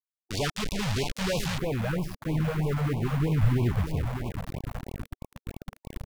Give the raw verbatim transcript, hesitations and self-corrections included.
যাকে তিনি দক্ষিণ আফ্রিকার ল্যান্স কর্মীর মডেলে দুর্বল ভেবে রেখেছেন।